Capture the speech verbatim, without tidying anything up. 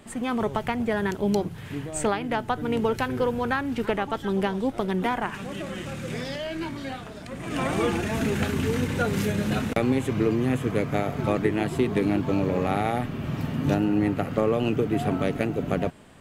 Lokasinya merupakan jalanan umum. Selain dapat menimbulkan kerumunan, juga dapat mengganggu pengendara. Kami sebelumnya sudah koordinasi dengan pengelola dan minta tolong untuk disampaikan kepada